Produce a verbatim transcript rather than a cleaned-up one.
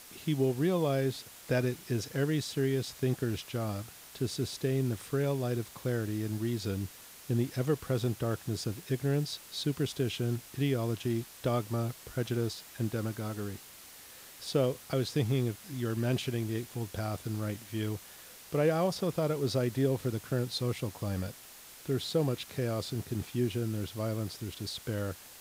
he will realize that it is every serious thinker's job to sustain the frail light of clarity and reason in the ever-present darkness of ignorance, superstition, ideology, dogma, prejudice, and demagoguery. So I was thinking of you're mentioning the Eightfold Path and right view, but I also thought it was ideal for the current social climate. There's so much chaos and confusion, there's violence, there's despair.